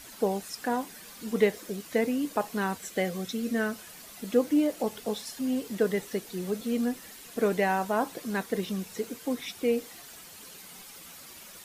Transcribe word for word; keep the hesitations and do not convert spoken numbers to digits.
Polska bude v úterý patnáctého října v době od osmi do deseti hodin prodávat na tržnici u pošty